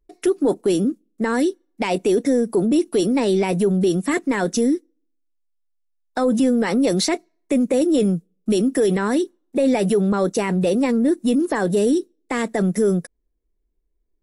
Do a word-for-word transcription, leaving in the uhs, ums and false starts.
rút một quyển, nói, đại tiểu thư cũng biết quyển này là dùng biện pháp nào chứ? Âu Dương Noãn nhận sách, tinh tế nhìn, mỉm cười nói, đây là dùng màu chàm để ngăn nước dính vào giấy, ta tầm thường